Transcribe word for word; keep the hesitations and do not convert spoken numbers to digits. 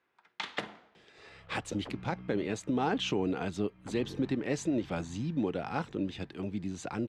Hat's mich gepackt beim ersten Mal schon. Also selbst mit dem Essen, ich war sieben oder acht und mich hat irgendwie dieses